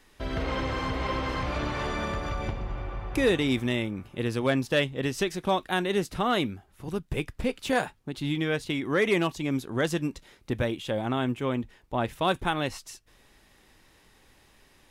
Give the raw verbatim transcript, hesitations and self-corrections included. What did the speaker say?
Good evening. It is a Wednesday, it is six o'clock, and it is time for The Big Picture, which is University Radio Nottingham's resident debate show, and I am joined by five panellists.